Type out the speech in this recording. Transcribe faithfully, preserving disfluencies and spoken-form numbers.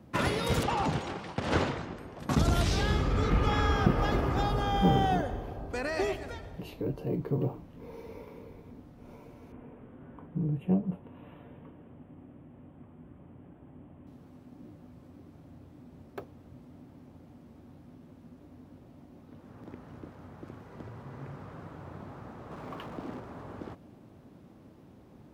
Just go take cover. Look out.